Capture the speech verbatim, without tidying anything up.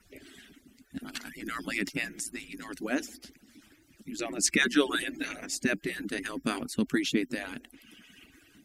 Uh, he normally attends the Northwest. He was on the schedule and uh, stepped in to help out, so appreciate that.